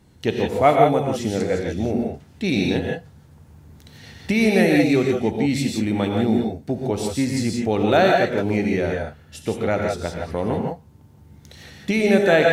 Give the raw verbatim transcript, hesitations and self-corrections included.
Και το φάγωμα του συνεργατισμού τι είναι? Τι είναι η ιδιωτικοποίηση του λιμανιού που κοστίζει πολλά εκατομμύρια στο κράτος κάθε χρόνο? Τι είναι τα